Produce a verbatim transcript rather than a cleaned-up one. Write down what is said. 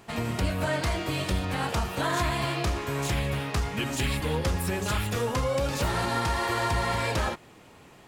Wir wollen nicht darauf rein. Nimm dich für uns in Acht und